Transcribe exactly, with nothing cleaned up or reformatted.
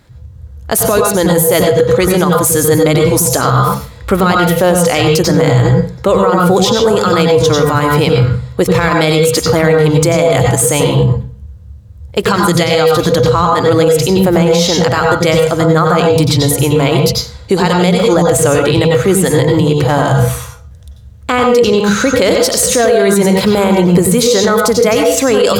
A spokesman has said that the prison officers and medical staff provided first aid to the man, but were unfortunately unable to revive him, with paramedics declaring him dead at the scene. It comes a day after the department released information about the death of another Indigenous inmate who had a medical episode in a prison near Perth. And in cricket, Australia is in a commanding position after day three of